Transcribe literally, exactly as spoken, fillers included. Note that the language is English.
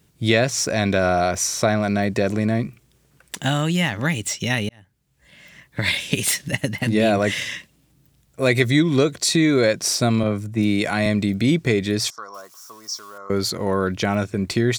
Yes, and uh, Silent Night, Deadly Night. Oh, yeah, right. Yeah, yeah. Right. that, that yeah, like, like if you look, too, at some of the I M D B pages for, like, Felissa Rose or Jonathan Tier's